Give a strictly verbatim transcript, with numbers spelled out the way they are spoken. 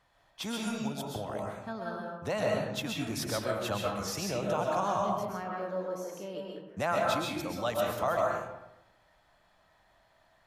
Judy was boring. Hello. Then Judy discovered Chumba Casino dot com. It's my little escape. Now Judy's the life of the party.